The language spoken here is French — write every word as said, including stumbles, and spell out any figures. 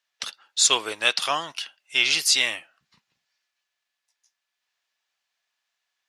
Sauver notre oncle, et j'y tiens.